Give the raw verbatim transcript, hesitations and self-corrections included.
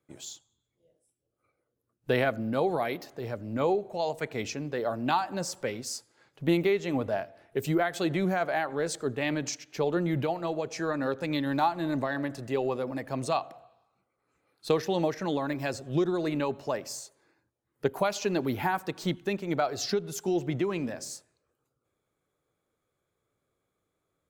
use. They have no right, they have no qualification, they are not in a space to be engaging with that. If you actually do have at-risk or damaged children, you don't know what you're unearthing and you're not in an environment to deal with it when it comes up. Social emotional learning has literally no place. The question that we have to keep thinking about is, should the schools be doing this?